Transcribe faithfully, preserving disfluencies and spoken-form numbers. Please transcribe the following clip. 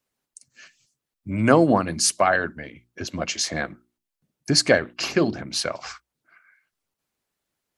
No one inspired me as much as him. This guy killed himself.